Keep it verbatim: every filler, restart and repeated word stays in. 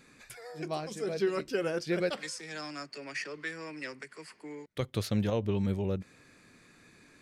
Že má, to že v životě ne. Že Když jsi hrál na Toma Shelbyho, měl bekovku. Tak to jsem dělal, bylo mi vole